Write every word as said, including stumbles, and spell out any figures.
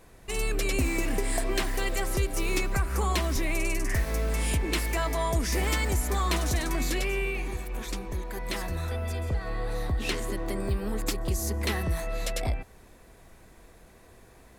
Мир, находя среди прохожих, без кого уже не сможем жить. В прошлом только драма. Жизнь — это не мультики с экрана.